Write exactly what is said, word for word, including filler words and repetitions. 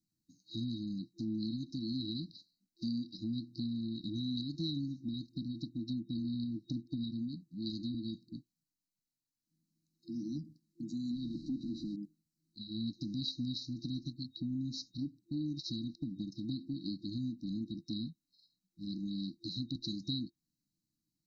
हाँ, तो ये तो ये है कि हम लोग तो हाँ ये तो हम लोग बात कर रहे थे कुछ दिन पहले ट्रिप के बारे में, हैदराबाद की। हाँ जो ये रिपीट विषय है। हाँ तो बस मैं सोच रहा था कि क्यों ना इस ट्रिप को और सौरभ के बर्थडे को एक ही प्लान करते हैं और कहीं पे चलते हैं।